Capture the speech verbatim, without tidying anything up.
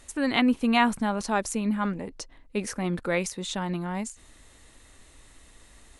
than anything else now that I've seen Hamlet," exclaimed Grace with shining eyes.